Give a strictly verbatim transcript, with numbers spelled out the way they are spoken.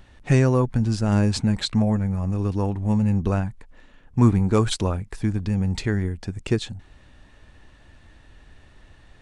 Hale opened his eyes next morning on the little old woman in black, moving ghost-like through the dim interior to the kitchen.